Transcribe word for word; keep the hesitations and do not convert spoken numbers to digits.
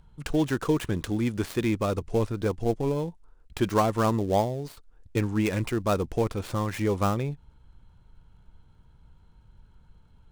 You've told your coachman to leave the city by the Porta del Popolo, to drive around the walls, and re-enter by the Porta San Giovanni?